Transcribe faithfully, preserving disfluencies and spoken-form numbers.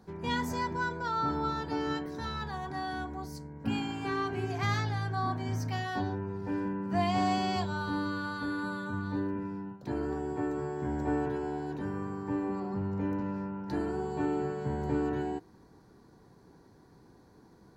Jeg ser på mågerne og kranerne, måske er vi alle, hvor vi skal være. Du, du, du, du, du.